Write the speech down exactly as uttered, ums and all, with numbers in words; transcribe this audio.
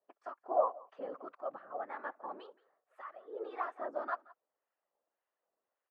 उच्चको खेलकुदको भावनामा कमी साह्रै निराशाजनक।